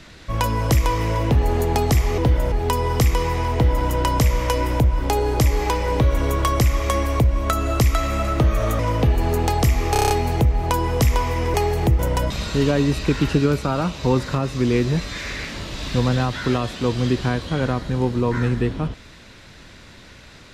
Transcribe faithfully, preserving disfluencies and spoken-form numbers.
ये गाइस इसके पीछे जो है सारा हौज खास विलेज है, जो मैंने आपको लास्ट व्लॉग में दिखाया था, अगर आपने वो व्लॉग नहीं देखा